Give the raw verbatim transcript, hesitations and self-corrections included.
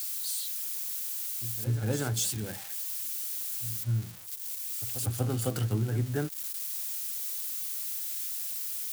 انت لازم هتشتري واحد. فضل فترة طويلة جدا